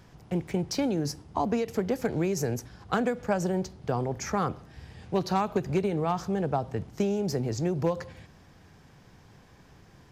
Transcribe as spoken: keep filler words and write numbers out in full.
and continues, albeit for different reasons, under President Donald Trump. We'll talk with Gideon Rachman about the themes in his new book,